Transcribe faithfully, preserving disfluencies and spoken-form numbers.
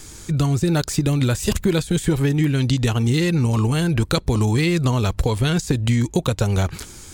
Dans un accident de la circulation survenu lundi dernier, non loin de Kapoloé, dans la province du Haut-Katanga.